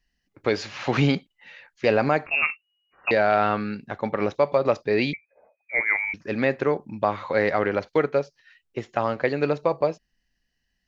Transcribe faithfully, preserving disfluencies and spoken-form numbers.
Pues fui, fui a la máquina a, a comprar las papas, las pedí, el metro, bajo, eh, abrió las puertas, estaban cayendo las papas